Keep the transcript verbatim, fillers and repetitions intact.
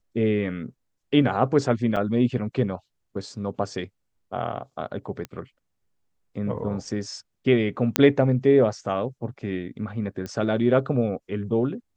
Em, y nada, pues al final me dijeron que no, pues no pasé a, a Ecopetrol. Oh, Entonces quedé completamente devastado porque imagínate, el salario era como el doble